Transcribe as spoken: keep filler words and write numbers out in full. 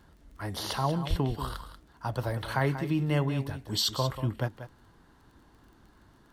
Mae'n llawn llwch a byddai'n rhaid i fi newid a gwisgo rhywbeth.